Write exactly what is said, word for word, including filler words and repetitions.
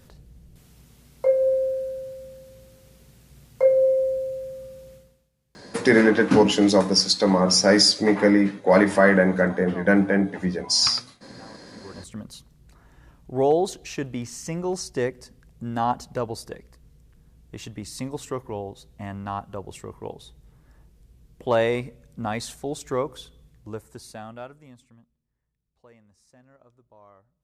Related portions of the system are seismically qualified and contain redundant divisions. Instruments. Rolls should be single-sticked, not double-sticked. They should be single-stroke rolls and not double-stroke rolls. Play nice full strokes, lift the sound out of the instrument, play in the center of the bar.